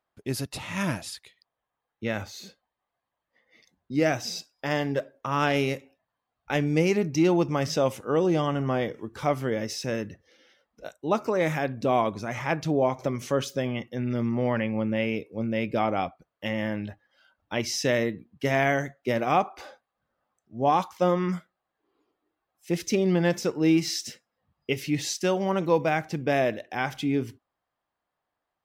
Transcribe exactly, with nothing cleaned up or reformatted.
is a task. Yes. Yes. And I, I made a deal with myself early on in my recovery. I said, luckily I had dogs. I had to walk them first thing in the morning when they, when they got up. And I said, Gar, get up, walk them fifteen minutes at least. If you still want to go back to bed after you've